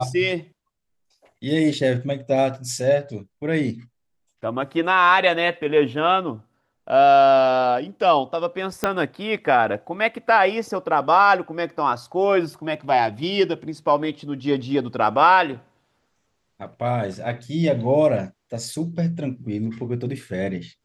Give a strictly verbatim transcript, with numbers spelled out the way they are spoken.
Você, E aí, chefe, como é que tá? Tudo certo? Por aí. estamos aqui na área, né, pelejando. Ah, então, tava pensando aqui, cara, como é que tá aí seu trabalho, como é que estão as coisas, como é que vai a vida, principalmente no dia a dia do trabalho? Rapaz, aqui agora tá super tranquilo porque eu tô de férias.